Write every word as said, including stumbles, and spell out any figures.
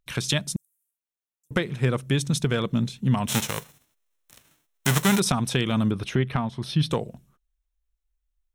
Christiansen, Global Head of Business Development i Mountaintop. Vi begyndte samtalerne med The Trade Council sidste år.